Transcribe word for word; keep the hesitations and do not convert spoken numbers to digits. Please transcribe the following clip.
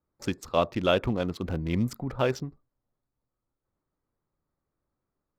Aufsichtsrat die Leitung eines Unternehmens gutheißen?